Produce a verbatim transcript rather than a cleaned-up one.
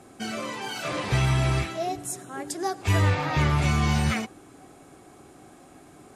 It's hard to look back.